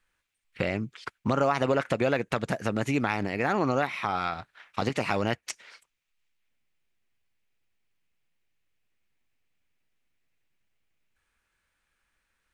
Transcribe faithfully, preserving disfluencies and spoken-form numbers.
فاهم؟ مره واحده بقول لك طب يلا، طب طب ما تيجي معانا يا جدعان، وانا رايح آه، حديقه الحيوانات.